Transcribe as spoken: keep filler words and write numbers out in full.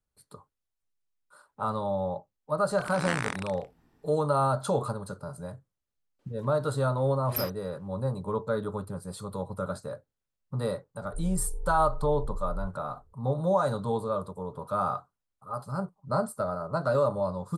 ちょっと、あの、私が会社員の時のオーナー超金持ちだったんですね。で、毎年あのオーナー夫妻でもう年にご、ろっかい旅行行ってるんですね。仕事をほったらかして。で、なんかイースター島とか、なんか、モモアイの銅像があるところとか、あとなん、なんつったかな。なんか要はもうあの、普